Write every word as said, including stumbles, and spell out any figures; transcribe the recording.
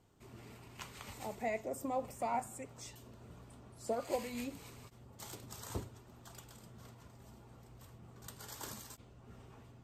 A pack of smoked sausage, circle beef,